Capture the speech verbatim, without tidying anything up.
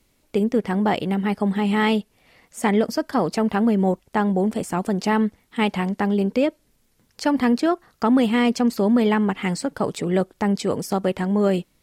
Tính từ tháng bảy năm hai không hai hai, sản lượng xuất khẩu trong tháng mười một tăng bốn phẩy sáu phần trăm, hai tháng tăng liên tiếp. Trong tháng trước, có mười hai trong số mười lăm mặt hàng xuất khẩu chủ lực tăng trưởng so với tháng mười.